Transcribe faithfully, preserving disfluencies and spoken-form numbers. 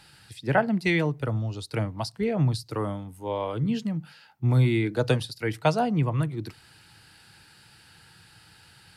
Федеральным девелопером, мы уже строим в Москве, мы строим в Нижнем, мы готовимся строить в Казани и во многих других.